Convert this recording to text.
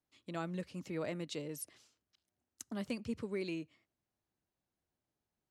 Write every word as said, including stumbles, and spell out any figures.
you know, I'm looking through your images. And I think people really